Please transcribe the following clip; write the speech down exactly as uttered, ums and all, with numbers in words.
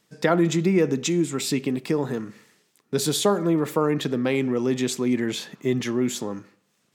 Down in Judea, the Jews were seeking to kill him. This is certainly referring to the main religious leaders in Jerusalem.